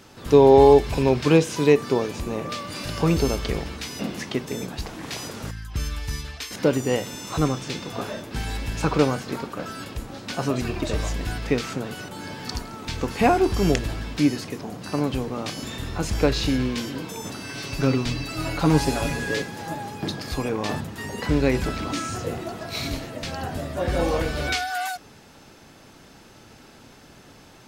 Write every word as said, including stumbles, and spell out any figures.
とこのブレスレットはですね、ポイントだけをつけてみました。ふたりで花祭りとか桜祭りとか遊びに行きたいですね、手をつないで。とペアルックもいいですけど、彼女が恥ずかしがる可能性があるので、ちょっとそれは考えておきます。